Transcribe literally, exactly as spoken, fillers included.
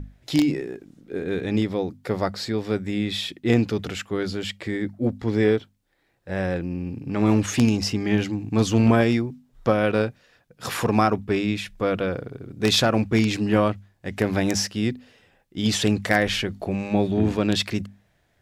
que, a nível Cavaco Silva, diz, entre outras coisas, que o poder uh, não é um fim em si mesmo, mas um meio para reformar o país, para deixar um país melhor a quem vem a seguir, e isso encaixa como uma luva nas críticas